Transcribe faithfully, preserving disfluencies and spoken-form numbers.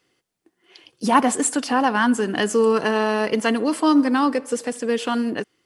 Ja, das ist totaler Wahnsinn. Also, äh, in seiner Urform, genau, gibt's das Festival schon